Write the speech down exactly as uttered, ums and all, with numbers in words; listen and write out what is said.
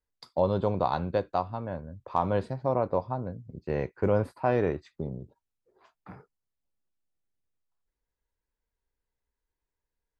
어느 정도 안 됐다 하면은 밤을 새서라도 하는 이제 그런 스타일의 직구입니다.